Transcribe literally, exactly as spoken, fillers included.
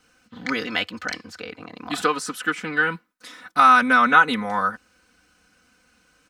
really making print and skating anymore. You still have a subscription, Graham? Uh, no, not anymore.